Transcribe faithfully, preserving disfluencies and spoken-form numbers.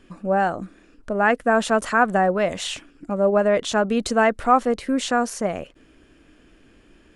Well, belike thou shalt have thy wish, although whether it shall be to thy profit who shall say?